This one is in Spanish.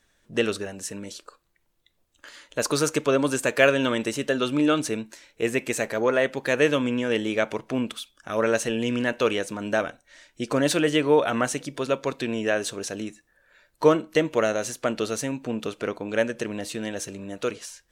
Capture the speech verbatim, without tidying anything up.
de los grandes en México. Las cosas que podemos destacar del noventa y siete al dos mil once es de que se acabó la época de dominio de liga por puntos, ahora las eliminatorias mandaban, y con eso les llegó a más equipos la oportunidad de sobresalir, con temporadas espantosas en puntos pero con gran determinación en las eliminatorias.